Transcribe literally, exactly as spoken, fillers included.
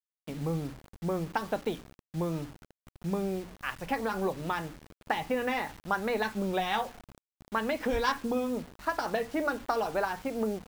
มึงมึงตั้งสติมึงมึงอาจจะแค่กำลังหลงมันแต่ที่แน่ๆมันไม่รักมึงแล้วมันไม่เคยรักมึงถ้าตราบใดที่มันตลอดเวลาที่มึง